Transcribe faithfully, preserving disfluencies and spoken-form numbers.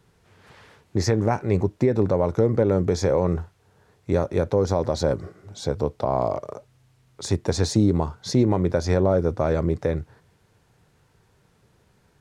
niin sen vä, niin kuin tietyllä tavalla kömpelömpi se on ja, ja toisaalta se, se, tota, sitten se siima, siima, mitä siihen laitetaan ja miten,